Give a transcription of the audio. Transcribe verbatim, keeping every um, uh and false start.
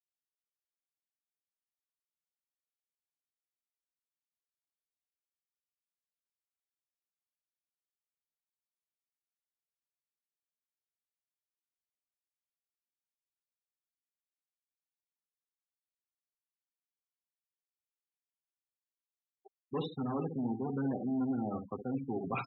بص، انا هقول لك الموضوع ده لان انا قتلته بحث